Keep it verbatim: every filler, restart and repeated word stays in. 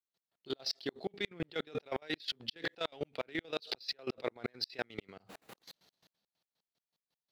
Les qui ocupin un lloc de treball subjecte a un període especial de permanència mínima.